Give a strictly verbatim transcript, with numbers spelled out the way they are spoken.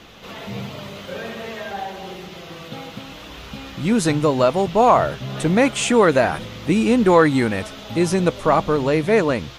Using the level bar to make sure that the indoor unit is in the proper lay veiling.